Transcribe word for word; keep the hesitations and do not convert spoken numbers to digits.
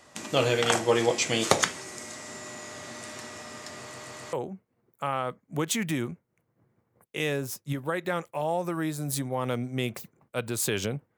Not having everybody watch me. Oh, uh, what you do is you write down all the reasons you want to make a decision.